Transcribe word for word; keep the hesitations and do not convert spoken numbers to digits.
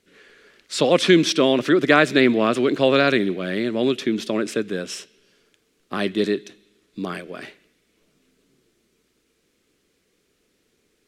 saw a tombstone. I forget what the guy's name was. I wouldn't call it out anyway. And on the tombstone, it said this: I did it my way.